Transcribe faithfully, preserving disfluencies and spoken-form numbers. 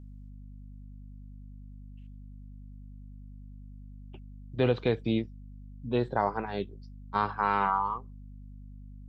De los que sí les trabajan a ellos. Ajá.